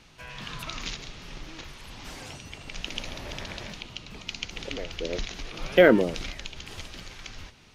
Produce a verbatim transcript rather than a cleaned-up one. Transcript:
Come on, bro. Camera.